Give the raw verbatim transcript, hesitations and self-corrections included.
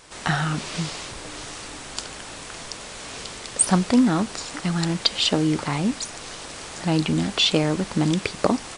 Um, something else I wanted to show you guys that I do not share with many people